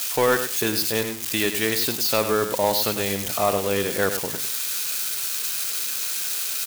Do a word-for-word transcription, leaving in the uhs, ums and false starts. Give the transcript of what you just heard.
Fort is in the adjacent suburb also named Adelaide Airport.